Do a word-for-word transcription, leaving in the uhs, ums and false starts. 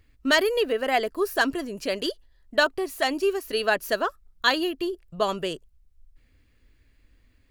మరిన్ని వివరాలకు సంప్రదించండి డాక్టర్ సంజీవ శ్రీవాత్సవ, ఐఐటి బాంబే.